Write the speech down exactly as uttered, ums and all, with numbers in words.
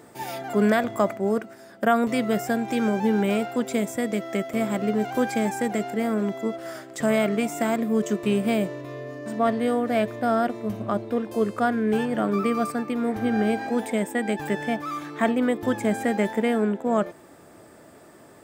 कुणाल कपूर रंग दी बसंती मूवी में कुछ ऐसे देखते थे, हाल ही में कुछ ऐसे देख रहे हैं। उनको छियालीस साल हो चुकी है। बॉलीवुड एक्टर अतुल कुलकर्णी रंग दी बसंती मूवी में कुछ ऐसे देखते थे, हाल ही में कुछ ऐसे देख रहे हैं। उनको